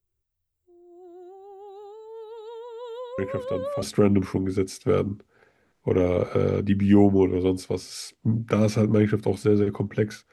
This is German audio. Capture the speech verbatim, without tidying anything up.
Minecraft dann fast random schon gesetzt werden. Oder äh, die Biome oder sonst was. Da ist halt Minecraft auch sehr, sehr komplex.